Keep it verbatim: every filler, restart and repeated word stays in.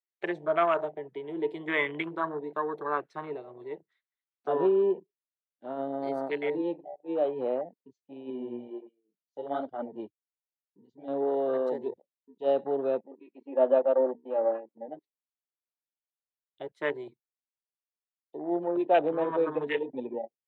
Interest बना हुआ था कंटिन्यू, लेकिन जो एंडिंग था मूवी का वो थोड़ा अच्छा नहीं लगा मुझे। तो अभी अ, इसके लिए अभी एक मूवी आई है इसकी सलमान खान की, जिसमें वो अच्छा जी ज- जयपुर वयपुर की किसी राजा का रोल किया हुआ है उसने ना। अच्छा जी तो वो मूवी का अभी हाँ मेरे को मतलब एकदम मुझे क्लिप मिल गया।